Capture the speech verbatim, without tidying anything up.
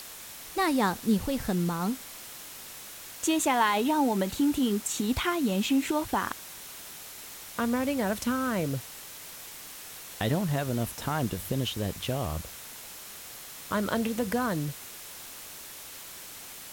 那样你会很忙。接下来让我们听听其他延伸说法。I'm running out of time. I don't have enough time to finish that job. I'm under the gun.